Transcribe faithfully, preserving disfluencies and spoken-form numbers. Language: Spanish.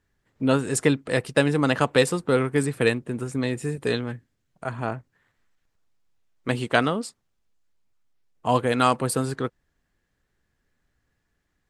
No, es que el- aquí también se maneja pesos, pero creo que es diferente. Entonces me dices si te el me- Ajá. ¿Mexicanos? Ok, no, pues entonces creo